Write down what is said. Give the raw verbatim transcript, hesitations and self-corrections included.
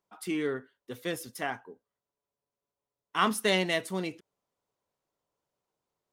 tier defensive tackle. I'm staying at twenty-three.